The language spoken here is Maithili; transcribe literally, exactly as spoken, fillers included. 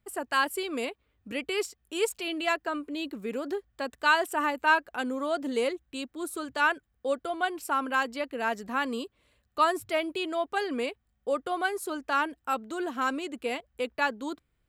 सतासी मे ब्रिटिश ईस्ट इंडिया कंपनीक विरुद्ध तत्काल सहायताक अनुरोध लेल टीपू सुल्तान ओटोमन साम्राज्यक राजधानी कॉन्स्टेंटिनोपलमे ओटोमन सुल्तान अब्दुल हामिदकेँ एकटा दूत